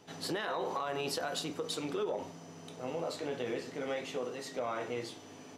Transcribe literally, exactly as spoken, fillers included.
So now I need to actually put some glue on, and what that's going to do is it's going to make sure that this guy is